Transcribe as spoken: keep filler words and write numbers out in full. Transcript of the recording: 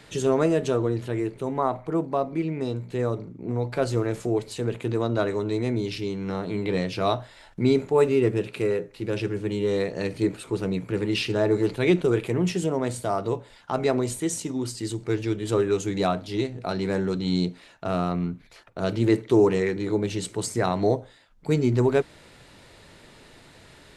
Ci sono mai viaggiato con il traghetto, ma probabilmente ho un'occasione, forse perché devo andare con dei miei amici in, in Grecia. Mi puoi dire perché ti piace preferire, eh, che- scusami, preferisci l'aereo che il traghetto? Perché non ci sono mai stato. Abbiamo gli stessi gusti su per giù di solito sui viaggi, a livello di, ehm, eh, di vettore, di come ci spostiamo. Quindi devo capire.